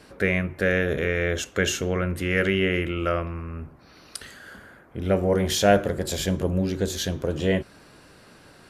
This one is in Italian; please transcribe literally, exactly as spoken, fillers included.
e spesso volentieri il, um, il lavoro in sé, perché c'è sempre musica, c'è sempre gente.